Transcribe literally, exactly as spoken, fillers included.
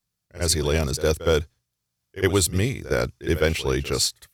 as he lay on his deathbed, it was me that eventually just